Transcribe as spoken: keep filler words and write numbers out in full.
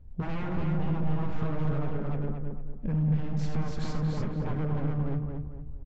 And man spoke somewhat warily,